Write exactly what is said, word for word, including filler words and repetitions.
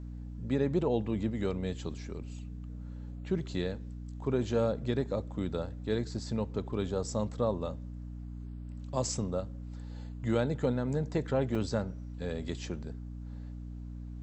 birebir olduğu gibi görmeye çalışıyoruz. Türkiye, kuracağı gerek Akkuyu'da, gerekse Sinop'ta kuracağı santralla aslında güvenlik önlemlerini tekrar gözden geçirdi.